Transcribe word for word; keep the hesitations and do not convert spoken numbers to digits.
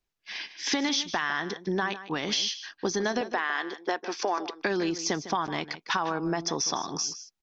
Finnish band Nightwish was another band that performed early symphonic power metal songs.